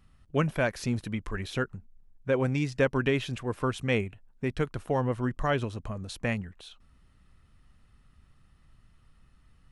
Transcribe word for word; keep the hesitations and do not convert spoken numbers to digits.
One fact seems to be pretty certain, that when these depredations were first made, they took the form of reprisals upon the Spaniards.